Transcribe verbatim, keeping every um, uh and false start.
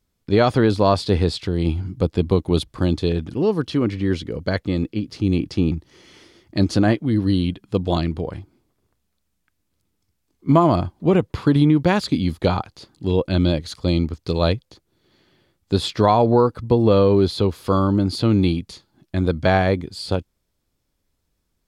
The author is lost to history, but the book was printed a little over two hundred years ago, back in eighteen eighteen. And tonight we read The Blind Boy. "Mama, what a pretty new basket you've got," little Emma exclaimed with delight. "The straw work below is so firm and so neat, and the bag such